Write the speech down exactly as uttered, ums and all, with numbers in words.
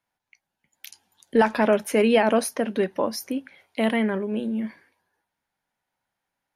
La carrozzeria roadster due posti era in alluminio.